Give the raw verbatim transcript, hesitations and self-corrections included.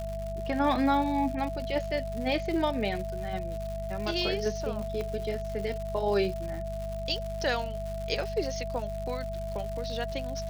Que não, não, não podia ser nesse momento, né, amiga? É uma Isso. coisa assim que podia ser depois, né? Então, eu fiz esse concurso, concurso já tem uns